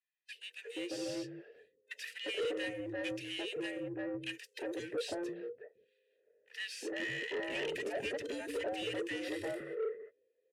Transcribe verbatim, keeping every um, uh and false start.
Het verleden, het heden en de toekomst. Dus uh, ik ben niet over die